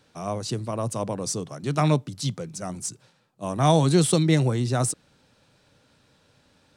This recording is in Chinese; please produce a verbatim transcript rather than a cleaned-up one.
然后先发到早报的社团，就当做笔记本这样子哦。然后我就顺便回一下。